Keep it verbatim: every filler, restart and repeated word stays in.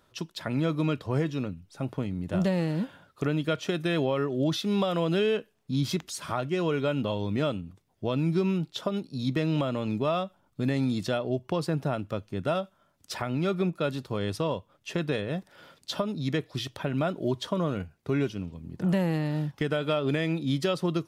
축 장려금을 더해주는 상품입니다. 네. 그러니까 최대 월 오십만 원을 이십사 개월간 넣으면 원금 천이백만 원과 은행이자 오 퍼센트 안팎에다 장려금까지 더해서 최대 천이백구십팔만 오천 원을 돌려주는 겁니다. 네. 게다가 은행 이자 소득